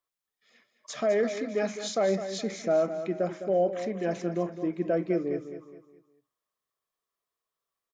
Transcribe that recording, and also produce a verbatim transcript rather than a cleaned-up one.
Tair llinell saith sillaf gyda phob llinell yn nodi gyda'i gilydd.